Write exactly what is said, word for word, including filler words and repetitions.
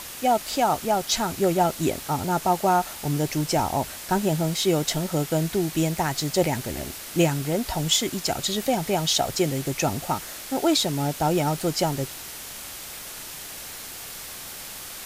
要跳要唱又要演啊。那包括我们的主角哦，冈田亨是由成河跟渡边大志这两个人两人同饰一角，这是非常非常少见的一个状况。那为什么导演要做这样的